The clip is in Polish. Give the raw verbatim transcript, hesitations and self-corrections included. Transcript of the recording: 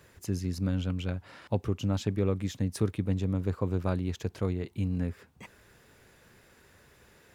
decyzji z mężem, że oprócz naszej biologicznej córki będziemy wychowywali jeszcze troje innych.